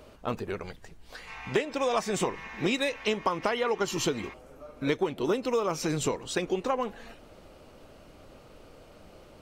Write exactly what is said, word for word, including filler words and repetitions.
anteriormente. Dentro del ascensor, mire en pantalla lo que sucedió. Le cuento, dentro del ascensor se encontraban